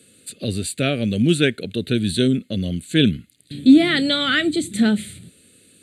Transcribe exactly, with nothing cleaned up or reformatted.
As a Star an der Musik, op der Television an am Film. Yeah, no, I'm just tough.